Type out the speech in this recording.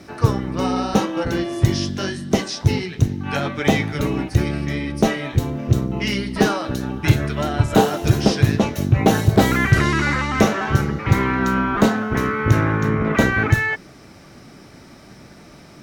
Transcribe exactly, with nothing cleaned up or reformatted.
Ком вообрази, что здесь штиль, да прикрути фитиль, идет битва за души.